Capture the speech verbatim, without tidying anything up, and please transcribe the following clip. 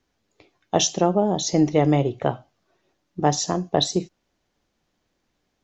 Es troba a Centreamèrica: vessant pacífic del riu Amazones.